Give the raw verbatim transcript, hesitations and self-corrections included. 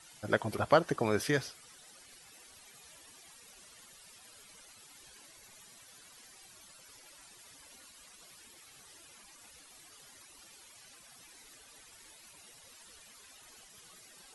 La contraparte, como decías.